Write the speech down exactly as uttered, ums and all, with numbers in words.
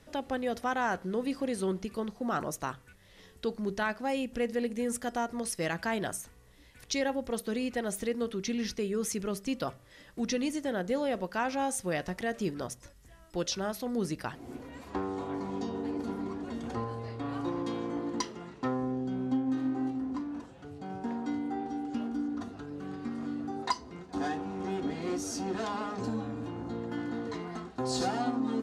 па ни отвараат нови хоризонти кон хуманоста. Токму таква е и предвеликденската атмосфера кај нас. Вчера во просториите на Средното училиште Јосип Броз Тито, учениците на дело ја покажаа својата креативност. Почнаа со музика.